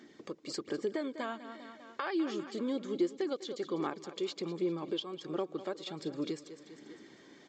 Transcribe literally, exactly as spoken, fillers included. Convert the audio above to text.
podpisu prezydenta, a już w dniu dwudziestego trzeciego marca, oczywiście mówimy o bieżącym roku dwa tysiące dwudziestym,